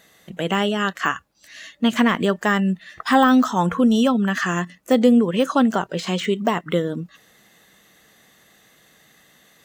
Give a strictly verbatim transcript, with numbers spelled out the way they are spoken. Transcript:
เป็นไปได้ยากค่ะในขณะเดียวกันพลังของทุนนิยมนะคะจะดึงดูดให้คนกลับไปใช้ชีวิตแบบเดิม